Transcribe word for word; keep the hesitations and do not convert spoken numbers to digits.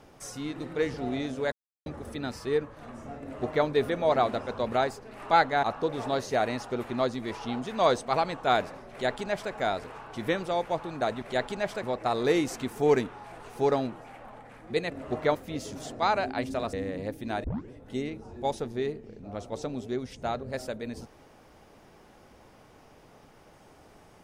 Do prejuízo econômico financeiro, porque é um dever moral da Petrobras pagar a todos nós cearenses pelo que nós investimos, e nós, parlamentares, que aqui nesta casa tivemos a oportunidade de que aqui nesta votar leis que forem, foram benéficos, porque é um benefícios para a instalação é, refinaria, que possa ver, nós possamos ver o Estado recebendo esses